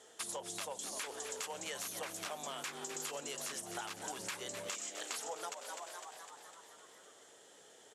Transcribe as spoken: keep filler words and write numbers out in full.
Soft, soft, soft, Tony is soft, come on. Tony is just that good, then it's one up.